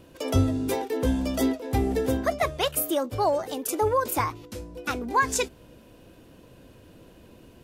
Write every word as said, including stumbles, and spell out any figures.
Put the big steel ball into the water and watch it